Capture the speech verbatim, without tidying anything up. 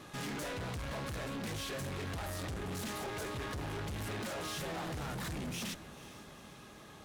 Humaine, en traîne des chaînes, des passions aussi trop peuplées pour diviser leur chair. Un crime.